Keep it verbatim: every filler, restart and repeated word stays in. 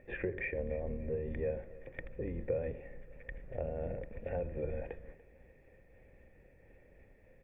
description on the uh, eBay uh, advert.